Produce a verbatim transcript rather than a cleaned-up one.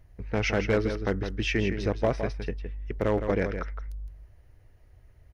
наша обязанность по обеспечению безопасности и правопорядка.